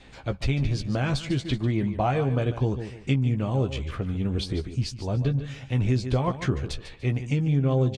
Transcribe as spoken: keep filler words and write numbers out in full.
obtained his master's degree in biomedical immunology from the University of East London and his doctorate in immunology